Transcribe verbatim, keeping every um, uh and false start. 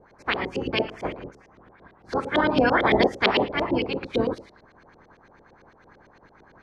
fancy text settings. So from here, under style tab, you can choose